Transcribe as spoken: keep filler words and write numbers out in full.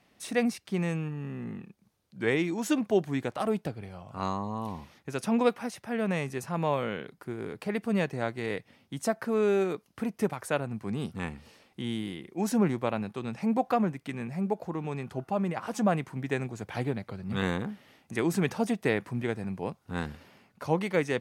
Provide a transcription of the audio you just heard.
실행시키는 뇌의 웃음보 부위가 따로 있다 그래요. 아. 그래서 천구백팔십팔 년에 이제 삼월 그 캘리포니아 대학의 이차크 프리트 박사라는 분이 네. 이 웃음을 유발하는 또는 행복감을 느끼는 행복 호르몬인 도파민이 아주 많이 분비되는 곳을 발견했거든요. 네. 이제 웃음이 터질 때 분비가 되는 곳. 네. 거기가 이제